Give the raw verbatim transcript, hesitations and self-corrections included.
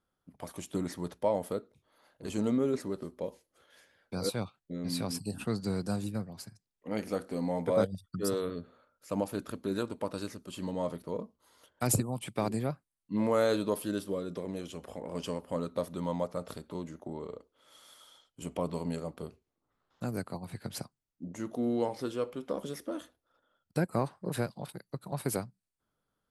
parce que je te le souhaite pas en fait, et je ne me le souhaite pas. Bien Euh, sûr, bien sûr, c'est quelque chose de- d'invivable en fait. euh, exactement. Tu peux Bah, pas vivre comme ça. euh, ça m'a fait très plaisir de partager ce petit moment avec toi. Ah, c'est bon, tu pars déjà? Moi, je dois filer, je dois aller dormir. Je reprends, je reprends le taf demain matin très tôt, du coup, euh, je pars dormir un peu. Ah, d'accord, on fait comme ça. Du coup, on se dit à plus tard, j'espère. D'accord, on fait, on fait, ok, on fait ça.